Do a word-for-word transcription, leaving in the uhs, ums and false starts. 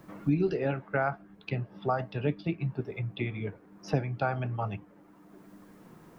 Wheeled aircraft can fly directly into the interior, saving time and money.